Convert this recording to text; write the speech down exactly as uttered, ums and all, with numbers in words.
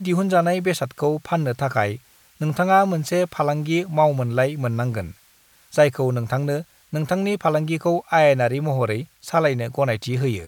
दिहुनजानाय बेसादखौ फान्नो थाखाय नोंथाङा मोनसे फालांगि मावमोनलाइ मोननांगोन, जायखौ नोंथांनो नोंथांनि फालांगिखौ आयेनारि महरै सालायनो गनायथि होयो।